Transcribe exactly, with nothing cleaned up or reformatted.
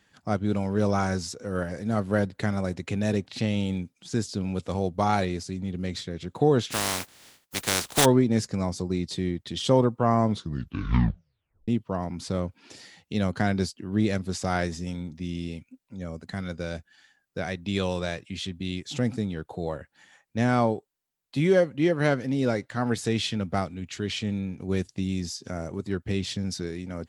a lot of people don't realize, or you know, I've read kind of like the kinetic chain system with the whole body. So you need to make sure that your core is strong, because core weakness can also lead to to shoulder problems, can lead to knee problems. So, you know, kind of just re-emphasizing the, you know, the kind of the the ideal that you should be strengthening your core. Now, do you have do you ever have any like conversation about nutrition with these uh, with your patients? Uh, you know,